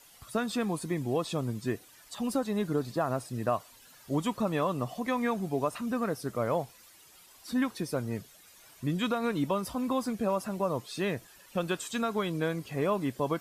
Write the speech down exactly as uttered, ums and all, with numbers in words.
부산시의 모습이 무엇이었는지 청사진이 그려지지 않았습니다. 오죽하면 허경영 후보가 삼 등을 했을까요? 칠육칠사님, 민주당은 이번 선거 승패와 상관없이 현재 추진하고 있는 개혁 입법을